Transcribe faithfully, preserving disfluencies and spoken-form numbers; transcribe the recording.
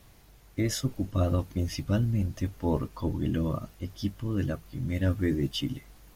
Es ocupado principalmente por Cobreloa, equipo de la Primera B de Chile.